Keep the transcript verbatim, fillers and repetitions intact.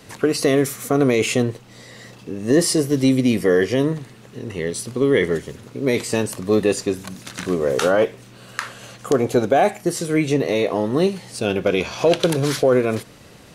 Pretty standard for Funimation. This is the D V D version, and here's the Blu-ray version. It makes sense, the blue disc is the Blu-ray, right? According to the back, this is region A only, so anybody hoping to import it on